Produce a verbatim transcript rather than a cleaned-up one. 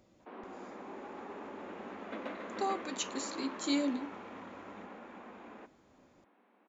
тапочки слетели